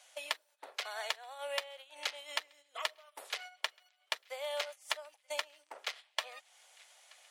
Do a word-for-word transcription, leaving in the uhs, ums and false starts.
you, I already knew there was something in